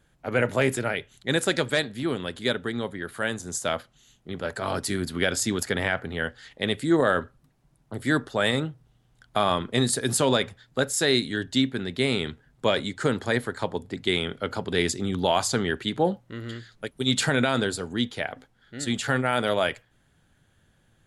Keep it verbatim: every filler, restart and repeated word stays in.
I better play it tonight. And it's like event viewing. Like, you got to bring over your friends and stuff. And you'd be like, oh, dudes, we got to see what's going to happen here. And if you are, if you're playing, um, and, it's, and so, like, let's say you're deep in the game, but you couldn't play for a couple of game, a couple days, and you lost some of your people. Mm-hmm. Like, when you turn it on, there's a recap. Mm. So you turn it on, they're like,